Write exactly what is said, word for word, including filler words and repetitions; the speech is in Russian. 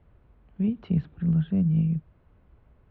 выйти из приложения